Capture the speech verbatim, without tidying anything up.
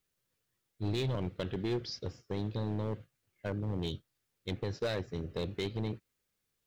Lennon contributes a single note harmony, emphasizing the beginning